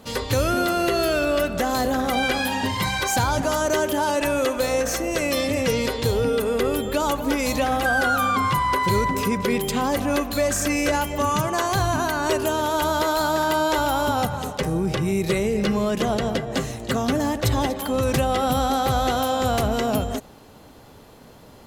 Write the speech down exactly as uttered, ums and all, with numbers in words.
सागर ठारू बेसी तू गभीर पृथ्वी ठारू बेसी आपणार तू ही रे मोर कला ठाकुर।